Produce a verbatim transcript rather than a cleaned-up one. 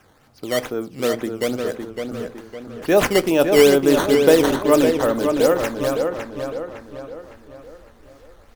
So that's a very big benefit. benefit. Just looking at the, the, the basic running parameter.